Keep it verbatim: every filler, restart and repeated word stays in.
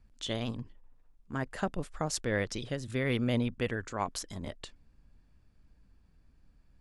Jane, my cup of prosperity has very many bitter drops in it.